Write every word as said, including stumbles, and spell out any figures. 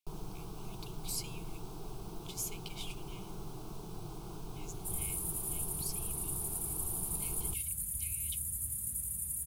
muito impossível de ser questionado, mas não é, não é impossível, é da dificuldade.